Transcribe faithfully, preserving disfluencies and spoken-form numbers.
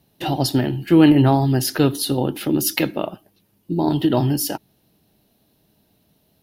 The horseman drew an enormous curved sword from a scabbard mounted on his saddle.